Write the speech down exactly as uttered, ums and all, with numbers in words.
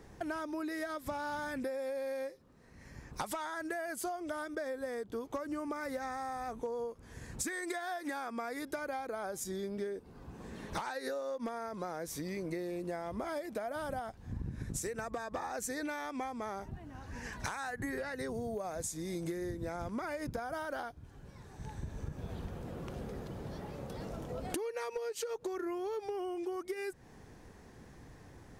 Namuli afande afande songa mbele tuko nyuma yako, singe nyama itarara singe, ayo mama singe nyama itarara, sina baba sina mama adi ali huwa singe nyama itarara. Tunamshukuru Mungu.